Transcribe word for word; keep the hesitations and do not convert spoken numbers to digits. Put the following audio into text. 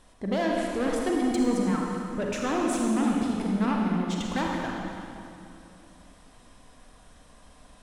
The bear thrust them into his mouth, but try as he might, he could not manage to crack them.